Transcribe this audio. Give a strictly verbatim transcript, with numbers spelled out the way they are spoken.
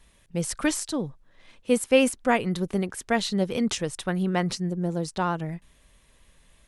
"Miss Cristel." His face brightened with an expression of interest when he mentioned the miller's daughter.